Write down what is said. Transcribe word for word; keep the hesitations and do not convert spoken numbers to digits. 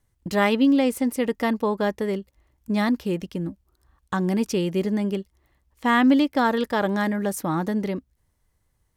Driving licence എടുക്കാൻ പോകാത്തതിൽ ഞാൻ ഖേദിക്കുന്നു. അങ്ങനെ ചെയ്തിരുന്നെങ്കിൽ ഫാമിലി കാറിൽ കറങ്ങാനുള്ള സ്വാതന്ത്ര്യം